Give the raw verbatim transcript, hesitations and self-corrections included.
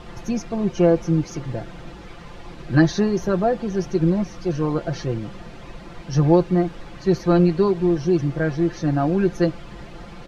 Здесь получается не всегда. На шее собаки застегнулся тяжелый ошейник. Животное, всю свою недолгую жизнь прожившее на улице,